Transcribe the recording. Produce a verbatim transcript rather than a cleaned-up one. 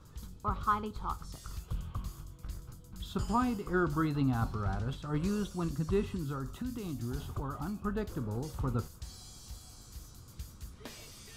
or highly toxic. Supplied air-breathing apparatus are used when conditions are too dangerous or unpredictable for the